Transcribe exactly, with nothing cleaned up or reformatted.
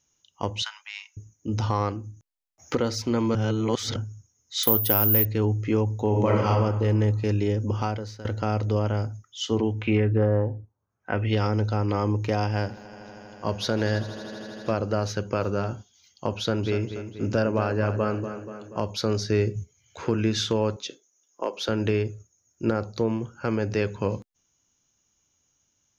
Option B धान। प्रश्न number शौचालय के उपयोग को बढ़ावा देने के लिए भारत सरकार द्वारा शुरू किए गए अभियान का नाम क्या है? ऑप्शन ए पर्दा से पर्दा, ऑप्शन बी दरवाजा बंद, ऑप्शन सी खुली शौच, ऑप्शन डी न तुम हमें देखो।